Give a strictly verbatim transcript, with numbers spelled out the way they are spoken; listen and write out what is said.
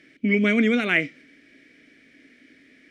รู้ไหมวันนี้วันอะไร